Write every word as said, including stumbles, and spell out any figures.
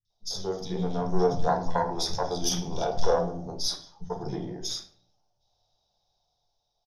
served in a number of Planned Congress opposition-led governments over the years.